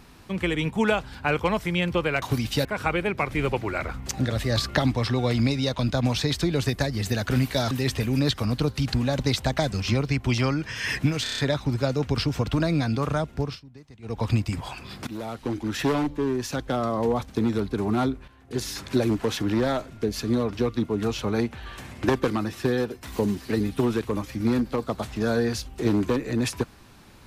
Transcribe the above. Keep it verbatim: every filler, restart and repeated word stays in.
que le vincula al conocimiento de la judicial Caja B del Partido Popular. Gracias, Campos. Luego y media contamos esto y los detalles de la crónica de este lunes con otro titular destacado. Jordi Pujol no será juzgado por su fortuna en Andorra por su deterioro cognitivo. La conclusión que saca o ha tenido el tribunal es la imposibilidad del señor Jordi Pujol Soley de permanecer con plenitud de conocimiento, capacidades en, en este